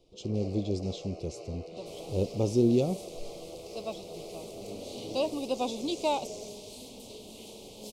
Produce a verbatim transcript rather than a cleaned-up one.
Zobaczymy, jak wyjdzie z naszym testem. Dobrze. Bazylia? Do warzywnika. To jak mówię do warzywnika.